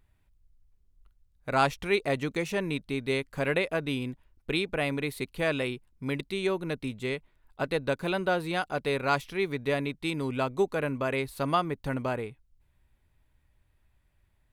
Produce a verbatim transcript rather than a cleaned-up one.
ਰਾਸ਼ਟਰੀ ਐਜੂਕੇਸ਼ਨ ਨੀਤੀ ਦੇ ਖਰੜੇ ਅਧੀਨ ਪ੍ਰੀ ਪ੍ਰਾਇਮਰੀ ਸਿੱਖਿਆ ਲਈ ਮਿਣਤੀਯੋਗ ਨਤੀਜੇ ਅਤੇ ਦਖਲਅੰਦਾਜ਼ੀਆਂ ਅਤੇ ਰਾਸ਼ਟਰੀ ਵਿੱਦਿਆ ਨੀਤੀ ਨੂੰ ਲਾਗੂ ਕਰਨ ਬਾਰੇ ਸਮਾਂ ਮਿੱਥਣ ਬਾਰੇ